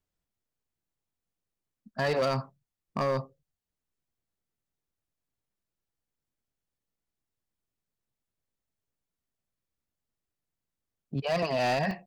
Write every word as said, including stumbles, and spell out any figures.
ايوه اه. اه. ياه.